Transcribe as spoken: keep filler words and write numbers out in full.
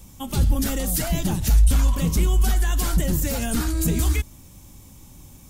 Não faz por merecer, que o pretinho faz acontecer. Sei o que